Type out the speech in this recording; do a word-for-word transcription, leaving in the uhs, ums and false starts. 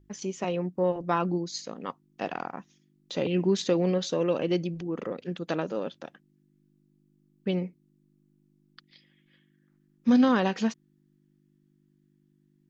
Sì, sai, un po' va a gusto, no? Era, cioè, il gusto è uno solo ed è di burro in tutta la torta. Quindi, ma no, è la classica.